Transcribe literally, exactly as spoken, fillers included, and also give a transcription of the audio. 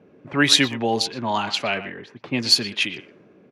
three Super Bowls in the last five years. The Kansas City Chiefs.